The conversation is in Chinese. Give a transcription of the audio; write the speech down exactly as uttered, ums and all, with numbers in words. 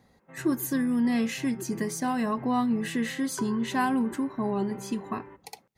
数次入内市集的逍遥光于是施行杀戮诸侯王的计划。